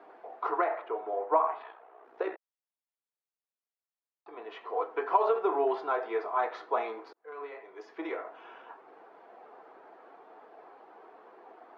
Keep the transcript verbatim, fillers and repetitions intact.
or correct or more right. They diminish chord because of the rules and ideas I explained earlier in this video.